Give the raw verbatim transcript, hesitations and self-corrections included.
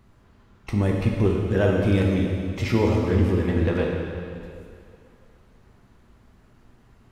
To my people that are looking at me to show I'm ready for the next level.